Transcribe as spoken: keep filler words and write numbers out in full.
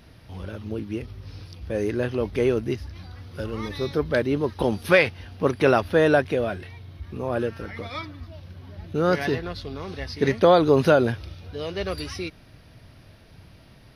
orar muy bien, pedirles lo que ellos dicen. Pero nosotros pedimos con fe, porque la fe es la que vale, no vale otra cosa. No, sí. Su nombre, así Cristóbal es. González. ¿De dónde nos visita?